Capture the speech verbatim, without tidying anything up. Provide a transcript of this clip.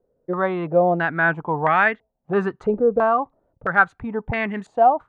You're ready to go on that magical ride? Visit Tinkerbell, perhaps Peter Pan himself,